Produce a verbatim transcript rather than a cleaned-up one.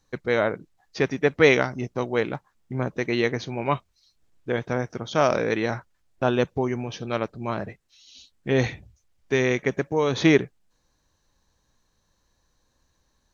de pegar. Si a ti te pega y es tu abuela, imagínate que llegue su mamá. Debe estar destrozada, deberías darle apoyo emocional a tu madre. Este, ¿qué te puedo decir?